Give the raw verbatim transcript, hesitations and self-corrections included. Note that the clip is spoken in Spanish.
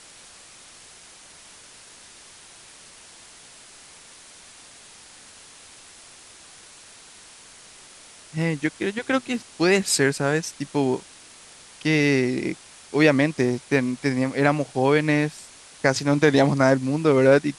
Eh, yo creo, yo creo que puede ser, ¿sabes? Tipo, que obviamente ten- teníamos- éramos jóvenes, casi no entendíamos nada del mundo, ¿verdad? Y